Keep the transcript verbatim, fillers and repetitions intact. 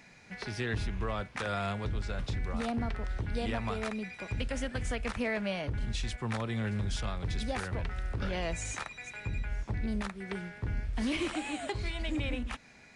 She's here. She brought, uh, what was that she brought? Yema po. Yema, Yema Pyramid po. Because it looks like a pyramid. And she's promoting her new song, which is yes, Pyramid. Right? Yes. Me nagdiling. Me nagdiling.